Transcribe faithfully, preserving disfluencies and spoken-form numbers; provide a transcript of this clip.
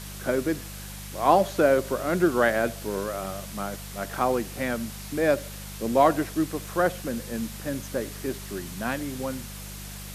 COVID. Also, for undergrad, for uh, my, my colleague Pam Smith, the largest group of freshmen in Penn State's history, ninety-one